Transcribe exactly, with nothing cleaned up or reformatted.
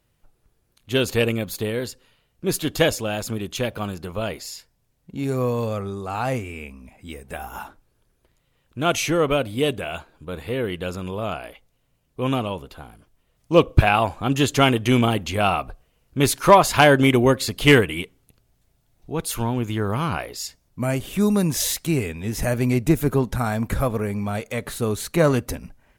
Just heading upstairs. Mister Tesla asked me to check on his device. You're lying, Yeda. Not sure about Yeda, but Harry doesn't lie. Well, not all the time. Look, pal, I'm just trying to do my job. Miss Cross hired me to work security. What's wrong with your eyes? My human skin is having a difficult time covering my exoskeleton.